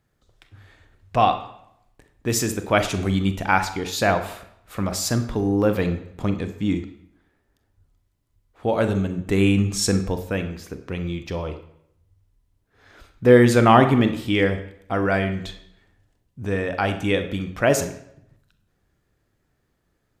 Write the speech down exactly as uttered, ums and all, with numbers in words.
But this is the question where you need to ask yourself, from a simple living point of view, what are the mundane, simple things that bring you joy? There's an argument here around the idea of being present.